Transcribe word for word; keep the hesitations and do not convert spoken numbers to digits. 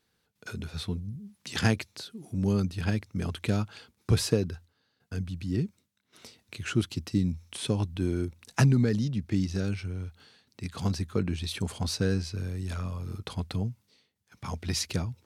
euh, de façon directe ou moins directe, mais en tout cas possède un bibier, quelque chose qui était une sorte d'anomalie du paysage euh, des grandes écoles de gestion françaises euh, il y a euh, trente ans. Par exemple, l'E S C A,